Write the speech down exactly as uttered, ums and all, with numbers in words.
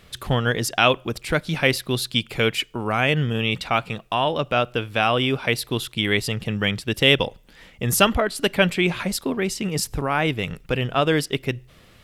Corner is out with Truckee High School ski coach Ryan Mooney talking all about the value high school ski racing can bring to the table. In some parts of the country, high school racing is thriving, but in others, it could